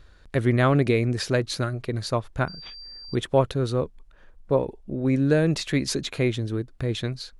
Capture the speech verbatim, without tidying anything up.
Every now and again the sledge sank in a soft patch, which brought us up, but we learned to treat such occasions with patience.